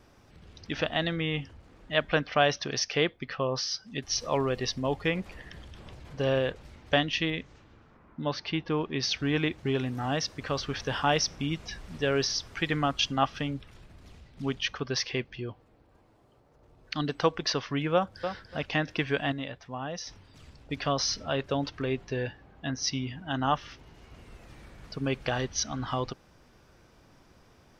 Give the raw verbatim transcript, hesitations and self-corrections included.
If an enemy airplane tries to escape because it's already smoking, the Banshee Mosquito is really really nice, because with the high speed there is pretty much nothing which could escape you. On the topics of Reaver, I can't give you any advice because I don't play the N C enough to make guides on how to